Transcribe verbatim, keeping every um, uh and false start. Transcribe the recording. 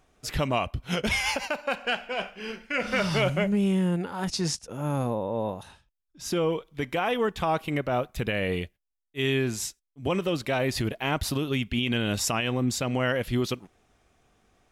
come up. Oh, man, I just, oh. So the guy we're talking about today is one of those guys who would absolutely be in an asylum somewhere if he was